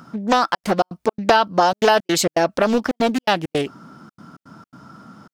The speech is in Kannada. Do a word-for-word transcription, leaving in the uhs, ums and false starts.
ಪದ್ಮಾ ಅಥವಾ ಪೊಡ್ಡ ಬಾಂಗ್ಲಾದೇಶದ ಪ್ರಮುಖ ನದಿಯಾಗಿದೆ.